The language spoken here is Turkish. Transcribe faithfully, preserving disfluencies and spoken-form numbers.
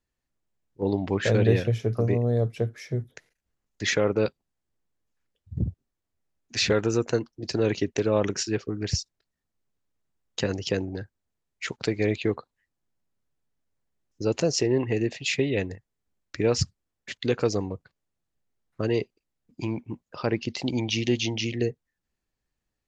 Oğlum boş ver Ben de ya. şaşırdım Abi ama yapacak bir şey yok. dışarıda dışarıda zaten bütün hareketleri ağırlıksız yapabilirsin. Kendi kendine. Çok da gerek yok. Zaten senin hedefin şey yani. Biraz kütle kazanmak. Hani in- hareketin inciyle cinciyle